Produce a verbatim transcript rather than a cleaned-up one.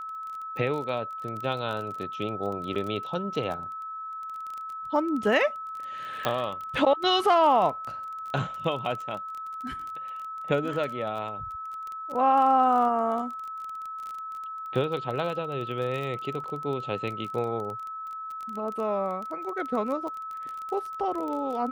배우가 등장한 그 주인공 이름이 선재야. 선재? 어. 변우석! 어, 맞아. 변우석이야. 와. 변우석 잘 나가잖아, 요즘에. 키도 크고 잘생기고. 맞아. 한국의 변우석 포스터로